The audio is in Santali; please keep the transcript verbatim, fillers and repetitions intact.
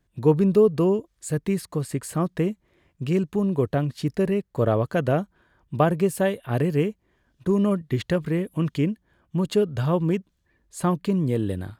ᱜᱳᱵᱤᱱᱫᱚ ᱫᱚ ᱥᱚᱛᱤᱥ ᱠᱳᱣᱥᱤᱠ ᱥᱟᱣᱛᱮ ᱜᱮᱞᱯᱩᱱ ᱜᱚᱴᱟᱝ ᱪᱤᱛᱟᱹᱨᱮ ᱠᱚᱨᱟᱣ ᱟᱠᱟᱫᱟ, ᱵᱟᱨᱜᱮᱥᱟᱭ ᱟᱨᱮ ᱨᱮ ᱰᱩ ᱱᱚᱴ ᱰᱤᱥᱴᱟᱨᱵ ᱨᱮ ᱩᱱᱠᱤᱱ ᱢᱩᱪᱟᱹᱫ ᱫᱷᱟᱣ ᱢᱤᱫ ᱥᱟᱣᱠᱤᱱ ᱧᱮᱞ ᱞᱮᱱᱟ ᱾